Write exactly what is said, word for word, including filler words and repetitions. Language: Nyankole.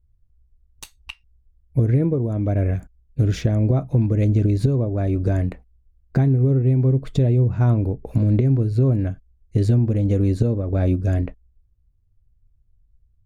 Orurembo rwa Mbarara nirushangwa omu burengero-izooba bwa Uganda kandi nirwo rurembo orurikukirayo obuhango omu ndembo zoona ez'omu burengero-izooba bwa Uganda.